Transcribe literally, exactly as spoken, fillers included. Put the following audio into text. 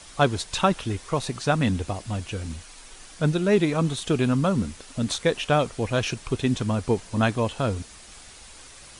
I was tightly cross-examined about my journey, and the lady understood in a moment and sketched out what I should put into my book when I got home.